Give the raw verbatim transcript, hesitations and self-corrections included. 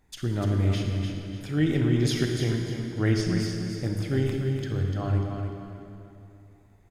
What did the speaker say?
Three nomination, three in redistricting races, and three to a dawning